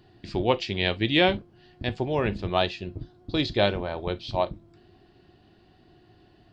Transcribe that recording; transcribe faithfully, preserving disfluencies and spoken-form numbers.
for watching our video, and for more information please go to our website